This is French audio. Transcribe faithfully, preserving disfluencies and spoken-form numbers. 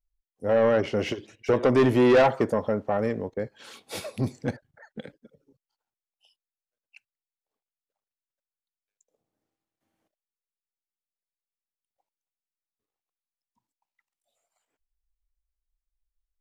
Ah ouais, je- je- j'entendais le vieillard qui était en train de parler, mais ok.